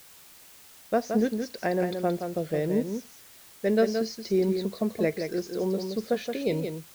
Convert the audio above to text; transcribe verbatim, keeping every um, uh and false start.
Was nützt einem Transparenz, wenn das System zu komplex ist, um es zu verstehen?